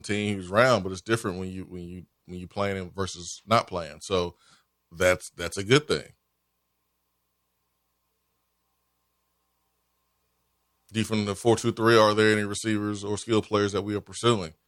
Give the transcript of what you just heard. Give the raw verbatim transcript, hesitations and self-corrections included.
team. He was around, but it's different when you when you when you playing him versus not playing. So that's that's a good thing. D from the four two three, are there any receivers or skill players that we are pursuing?